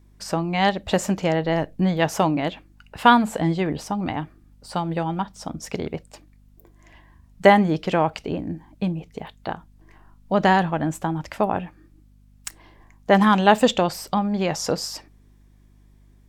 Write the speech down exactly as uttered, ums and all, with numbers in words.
Sånger presenterade nya sånger. Fanns en julsång med som Jan Mattsson skrivit. Den gick rakt in i mitt hjärta och där har den stannat kvar. Den handlar förstås om Jesus.